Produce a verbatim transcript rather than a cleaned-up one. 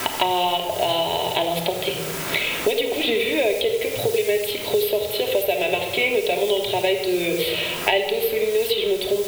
à, à, à l'instant T. Moi, du coup, j'ai vu euh, quelques problématiques ressortir, enfin ça m'a marqué, notamment dans le travail de Aldo Solino, si je me trompe